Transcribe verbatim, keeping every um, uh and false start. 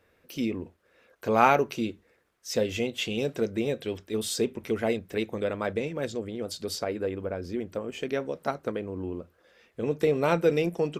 aquilo. Claro que se a gente entra dentro, eu, eu sei porque eu já entrei quando eu era mais, bem mais novinho, antes de eu sair daí do Brasil, então eu cheguei a votar também no Lula. Eu não tenho nada nem contra